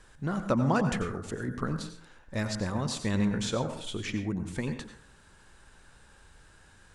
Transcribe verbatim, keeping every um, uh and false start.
"Not the mud turtle, Fairy Prince?" asked Alice, fanning herself so she wouldn't faint.